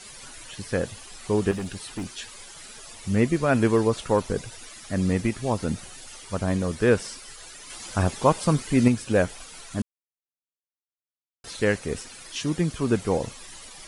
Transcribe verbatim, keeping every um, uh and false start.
she said, goaded into speech. Maybe my liver was torpid, and maybe it wasn't, but I know this. I have got some feelings left, and staircase, shooting through the door.